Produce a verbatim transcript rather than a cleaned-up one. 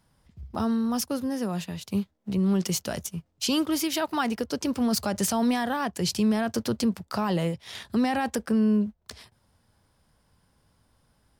am scos Dumnezeu așa, știi? Din multe situații. Și inclusiv și acum, adică tot timpul mă scoate sau mi-arată, știi? Mi-arată tot timpul cale. Îmi arată când...